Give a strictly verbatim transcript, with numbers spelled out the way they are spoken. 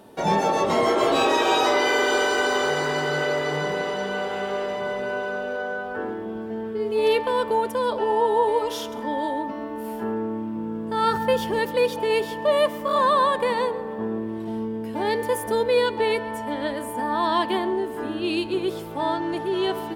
Lieber guter Urstrumpf, darf ich höflich dich befragen? Könntest du mir bitte sagen, wie ich von hier